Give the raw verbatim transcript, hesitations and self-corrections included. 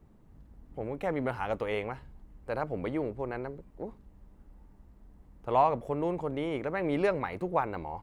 ผมก็แค่มีปัญหากับตัวเองมั้ยแต่ถ้าผมไปยุ่งพวกนั้นนะทะเลาะกับคนนู้นคนนี้อีกแล้วแม่งมีเรื่องใหม่ทุกวันน่ะหมอ